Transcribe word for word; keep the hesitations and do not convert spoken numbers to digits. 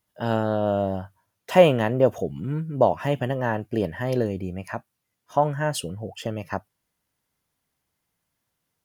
เอ่อถ้าอย่างงั้นเดี๋ยวผมบอกให้พนักงานเปลี่ยนให้เลยดีไหมครับห้องห้าศูนย์หกใช่ไหมครับ